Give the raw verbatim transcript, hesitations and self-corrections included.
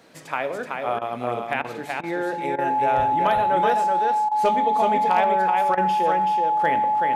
Tyler. Tyler. Uh, I'm one of the pastors, uh, here, here, and uh, you might not know, this. know this. Some people call Some me Tyler, Tyler Friendship, Friendship Crandall. Crandall.